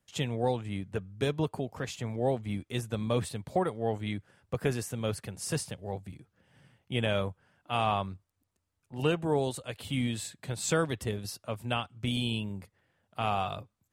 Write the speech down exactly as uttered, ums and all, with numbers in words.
Christian worldview, the biblical Christian worldview, is the most important worldview because it's the most consistent worldview. You know, um, liberals accuse conservatives of not being uh,